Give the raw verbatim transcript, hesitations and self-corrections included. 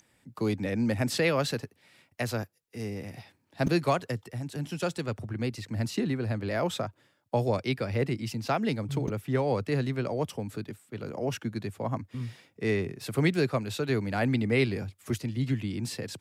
gå i den anden. Men han sagde også, at altså, øh, han ved godt, at han, han synes også, det var problematisk, men han siger alligevel, at han vil ærge sig over ikke at have det i sin samling om to mm. eller fire år. Det har alligevel overtrumfet det, eller overskygget det for ham. Mm. Øh, så for mit vedkommende, så er det jo min egen minimale og fuldstændig ligegyldige indsats